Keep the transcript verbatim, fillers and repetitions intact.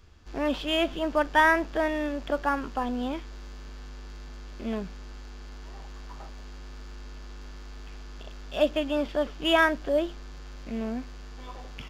Și e important într-o campanie? Nu. Este din Sofia întâi? Nu.